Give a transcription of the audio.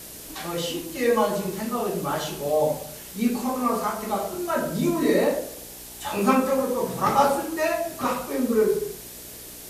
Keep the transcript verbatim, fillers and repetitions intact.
어, 쉽게만 지금 생각하지 마시고 이 코로나 사태가 끝난 이후에 정상적으로 또 돌아갔을 때 그 학부형들을